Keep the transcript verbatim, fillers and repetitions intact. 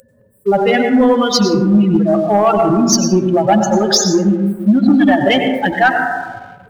La pèrdua o lesió d'un membre o òrgan inservible abans de l'accident no donarà dret a cap